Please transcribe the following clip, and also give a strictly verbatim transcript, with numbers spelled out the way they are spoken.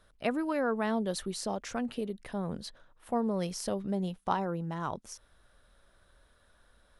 Everywhere around us we saw truncated cones, formerly so many fiery mouths.